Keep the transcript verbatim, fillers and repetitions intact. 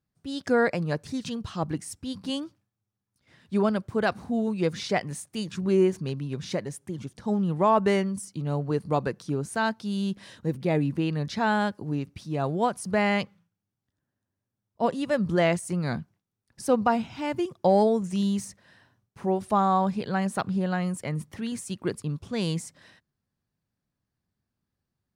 speaker and you're teaching public speaking, you want to put up who you have shared the stage with. Maybe you've shared the stage with Tony Robbins, you know, with Robert Kiyosaki, with Gary Vaynerchuk, with Pia Wurtzbach, or even Blair Singer. So by having all these profile, headlines, sub-headlines, and three secrets in place,